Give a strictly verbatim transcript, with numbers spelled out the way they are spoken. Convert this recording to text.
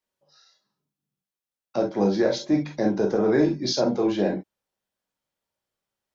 Eclesiàstic entre Taradell i Sant Eugeni.